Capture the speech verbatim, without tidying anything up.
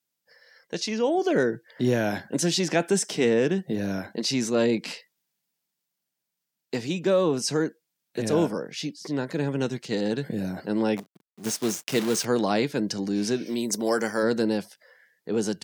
that she's older. Yeah. And so she's got this kid. Yeah. And she's like, if he goes, her, it's yeah. over. She's not going to have another kid. Yeah. And like, this was kid was her life, and to lose it means more to her than if it was a